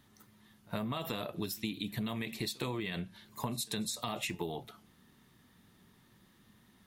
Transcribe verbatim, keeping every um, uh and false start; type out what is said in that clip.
Her mother was the economic historian Constance Archibald.